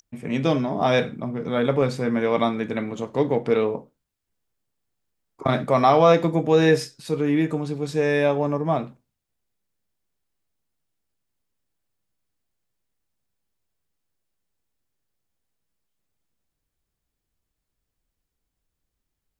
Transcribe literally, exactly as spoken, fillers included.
Infinitos, ¿no? A ver, aunque la isla puede ser medio grande y tener muchos cocos, pero con, con agua de coco puedes sobrevivir como si fuese agua normal.